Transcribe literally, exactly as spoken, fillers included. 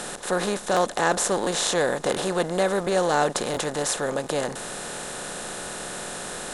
for he felt absolutely sure that he would never be allowed to enter this room again.